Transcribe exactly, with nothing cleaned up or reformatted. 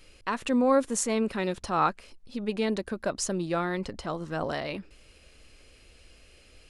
After more of the same kind of talk, he began to cook up some yarn to tell the valet.